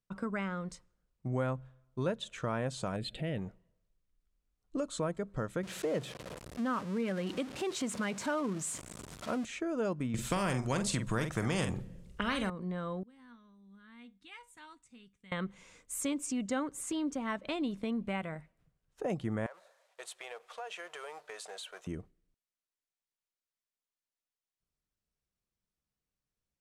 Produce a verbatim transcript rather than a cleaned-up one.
Walk around. Well, let's try a size ten. Looks like a perfect fit. Not really. It pinches my toes. I'm sure they'll be fine once you break them in. I don't know. Well, I guess I'll take them, since you don't seem to have anything better. Thank you, ma'am. It's been a pleasure doing business with you.